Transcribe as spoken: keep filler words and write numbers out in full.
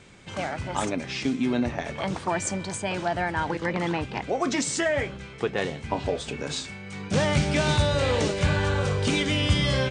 Therapist. I'm gonna shoot you in the head. And force him to say whether or not we were gonna make it. What would you say? Put that in. I'll holster this. Let go.